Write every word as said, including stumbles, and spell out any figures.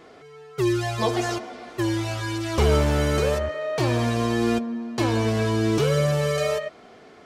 Ловкость.